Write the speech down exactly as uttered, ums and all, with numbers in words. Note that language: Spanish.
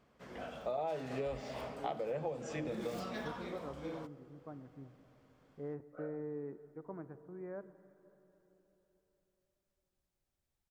Ay, Dios. Ah, pero eres jovencito entonces. Yo tengo veinticinco años, sí. Este, yo comencé a estudiar